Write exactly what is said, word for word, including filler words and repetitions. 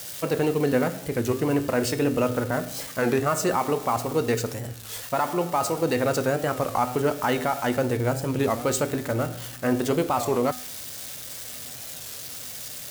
और देखने को मिल जाएगा, ठीक है, जो कि मैंने प्राइवेसी के लिए ब्लर कर रखा है। एंड यहाँ से आप लोग पासवर्ड को देख सकते हैं। अगर आप लोग पासवर्ड को देखना चाहते हैं तो यहाँ पर आपको जो है आई का आइकन दिखेगा, सिंपली आपको इस पर क्लिक करना एंड जो भी पासवर्ड होगा